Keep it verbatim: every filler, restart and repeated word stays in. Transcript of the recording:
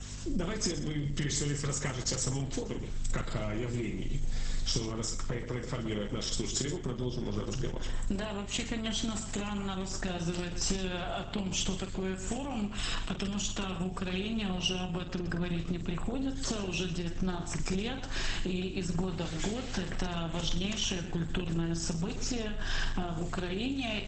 Давайте вы, прежде всего, расскажете о самом форуме, как о явлении, что проинформирует наших слушателей. Мы продолжим уже разговор. Да, вообще, конечно, странно рассказывать о том, что такое форум, потому что в Украине уже об этом говорить не приходится, уже девятнадцать лет, и из года в год это важнейшее культурное событие в Украине.